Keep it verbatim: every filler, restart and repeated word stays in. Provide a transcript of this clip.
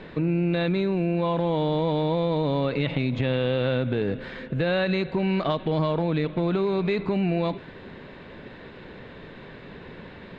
من وراء حجاب ذلكم أطهر لقلوبكم و